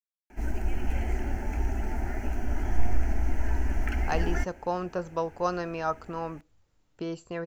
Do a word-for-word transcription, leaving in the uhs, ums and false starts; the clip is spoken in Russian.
алиса комната с балконом и окном песня